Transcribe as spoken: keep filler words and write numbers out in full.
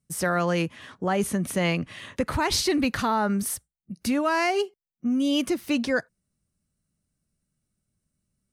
necessarily licensing. The question becomes, do I need to figure